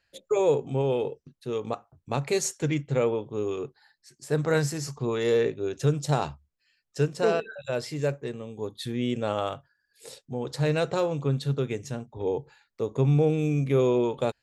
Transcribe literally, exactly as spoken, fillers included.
주로 뭐저 마켓 스트리트라고 그 샌프란시스코의 그 전차 네. 전차가 시작되는 곳 주위나 뭐 차이나타운 근처도 괜찮고 또 금문교가